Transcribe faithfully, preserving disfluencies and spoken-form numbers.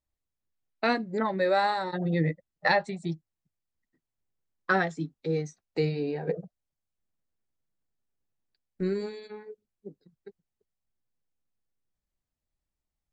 Ah, no, me va a mi bebé. Ah, sí, sí. Ah, sí. Este, a ver. Mm,